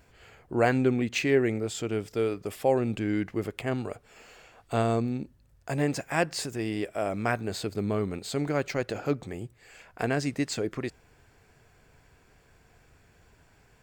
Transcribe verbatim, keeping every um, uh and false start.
randomly cheering the sort of the, the foreign dude with a camera. Um, and then to add to the uh, madness of the moment, some guy tried to hug me, and as he did so, he put his